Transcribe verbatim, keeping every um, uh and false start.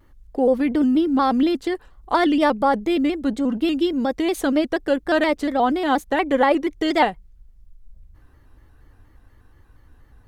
Covid उन्नी मामलें च हालिया बाद्धे ने बजुर्गें गी मते समें तक्कर घरै च रौह्ने आस्तै डराई दित्ते दा ऐ।